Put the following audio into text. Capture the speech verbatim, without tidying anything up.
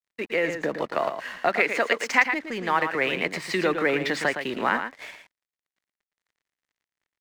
is biblical. Okay, so it's technically not a grain. It's a pseudo grain, just like quinoa.